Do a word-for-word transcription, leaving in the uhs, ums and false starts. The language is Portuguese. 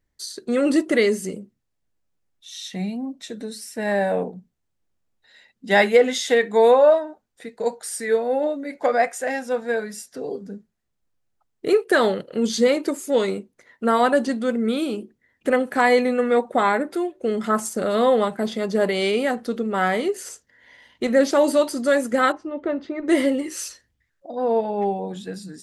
e um de treze. Gente do céu. E aí ele chegou, ficou com ciúme. Como é que você resolveu isso tudo? Então, o jeito foi, na hora de dormir, trancar ele no meu quarto com ração, a caixinha de areia, tudo mais, e deixar os outros dois gatos no cantinho deles. Oh, Jesus.